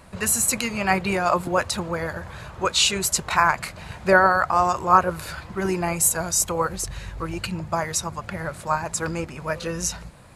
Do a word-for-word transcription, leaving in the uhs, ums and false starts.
This is to give you an idea of what to wear, what shoes to pack. There are a lot of really nice uh, stores where you can buy yourself a pair of flats or maybe wedges.